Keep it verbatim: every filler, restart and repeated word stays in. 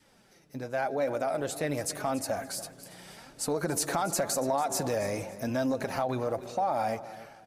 into that way without understanding its context. So look at its context a lot today, and then look at how we would apply